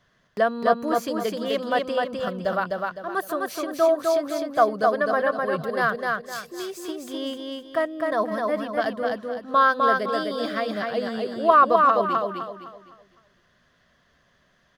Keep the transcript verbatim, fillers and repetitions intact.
ꯂꯝ ꯃꯄꯨꯁꯤꯡꯗꯒꯤ ꯃꯇꯦꯡ ꯐꯪꯗꯕ ꯑꯃꯁꯨꯡ ꯁꯤꯟꯗꯣꯛ ꯁꯤꯟꯖꯤꯟ ꯇꯧꯗꯕꯅ ꯃꯔꯝ ꯑꯣꯏꯗꯨꯅ ꯁꯤꯟꯃꯤꯁꯤꯡꯒꯤ ꯀꯟꯅ ꯍꯣꯠꯅꯔꯤꯕ ꯑꯗꯨ ꯃꯥꯡꯂꯒꯅꯤ ꯍꯥꯏꯅ ꯑꯩ ꯋꯥꯕ ꯐꯥꯎꯔꯤ꯫